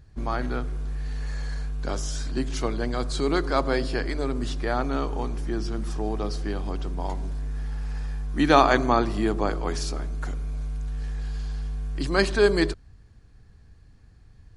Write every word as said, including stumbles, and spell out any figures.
Gemeinde. Das liegt schon länger zurück, aber ich erinnere mich gerne und wir sind froh, dass wir heute Morgen wieder einmal hier bei euch sein können. Ich möchte mit